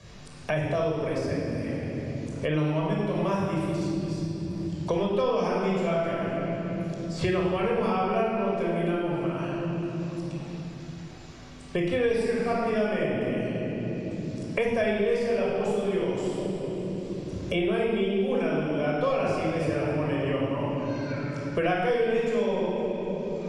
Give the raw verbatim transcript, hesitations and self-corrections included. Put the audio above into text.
ha estado presente en los momentos más difíciles. Como todos han dicho acá, si nos ponemos a hablar no terminamos más. Le quiero decir rápidamente, esta iglesia la puso Dios y no hay ninguna duda, todas las iglesias las pone Dios, ¿no? Pero acá hay un hecho